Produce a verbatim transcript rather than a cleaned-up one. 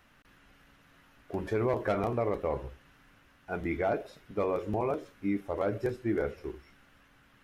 Conserva el canal de retorn, embigats de les moles i farratges diversos.